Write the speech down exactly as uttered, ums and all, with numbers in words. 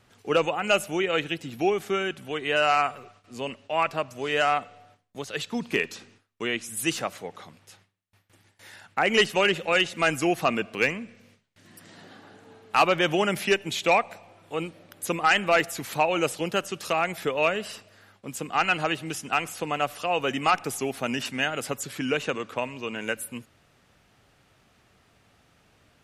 Oder woanders, wo ihr euch richtig wohlfühlt, wo ihr so einen Ort habt, wo ihr, wo es euch gut geht, wo ihr euch sicher vorkommt. Eigentlich wollte ich euch mein Sofa mitbringen, aber wir wohnen im vierten Stock und zum einen war ich zu faul, das runterzutragen für euch und zum anderen habe ich ein bisschen Angst vor meiner Frau, weil die mag das Sofa nicht mehr. Das hat zu viele Löcher bekommen, so in den letzten